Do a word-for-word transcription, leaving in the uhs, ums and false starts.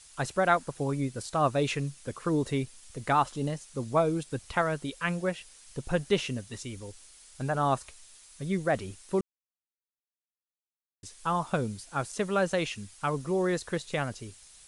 I spread out before you the starvation, the cruelty, the ghastliness, the woes, the terror, the anguish, the perdition of this evil, and then ask, are you ready? Fully our homes, our civilization, our glorious Christianity,